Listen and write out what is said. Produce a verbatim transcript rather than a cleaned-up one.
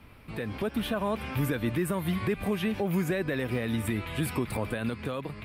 Poitou-Charentes, vous avez des envies, des projets, on vous aide à les réaliser. Jusqu'au trente et un octobre,